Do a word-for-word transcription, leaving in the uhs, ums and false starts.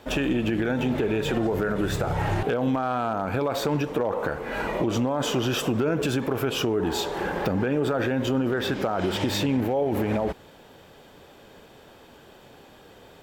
E de grande interesse do governo do estado. É uma relação de troca. Os nossos estudantes e professores, também os agentes universitários que se envolvem na